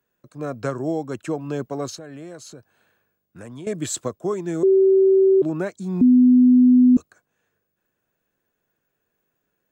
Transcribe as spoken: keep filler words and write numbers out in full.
Окна дорога, темная полоса леса, на небе спокойная луна и